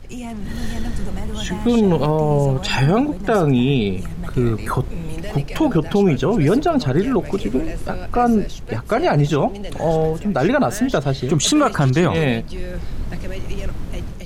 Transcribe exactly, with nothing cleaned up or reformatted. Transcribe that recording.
지금 어, 자유한국당이 그 교, 국토교통위죠 위원장 자리를 놓고 지금 약간 약간이 아니죠. 어, 좀 난리가 났습니다 사실. 좀 심각한데요. 네.